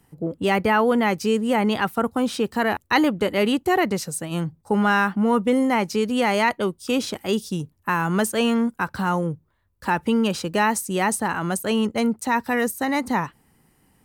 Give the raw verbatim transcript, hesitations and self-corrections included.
Ya dawo Najeriya ne a farkon shekarar alif da ɗari tara da casa'in, kuma Mobil Najeriya ya ɗauke shi aiki a matsayin akawu, kafin ya shiga siyasa a matsayin ɗan takarar sanata.